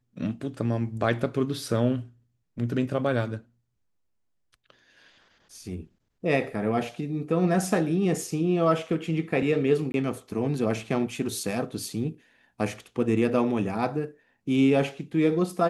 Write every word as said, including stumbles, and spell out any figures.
Um, puta, uma baita produção, muito bem trabalhada. Sim. É, cara, eu acho que então nessa linha, assim, eu acho que eu te indicaria mesmo Game of Thrones. Eu acho que é um tiro certo, sim. Acho que tu poderia dar uma olhada e acho que tu ia gostar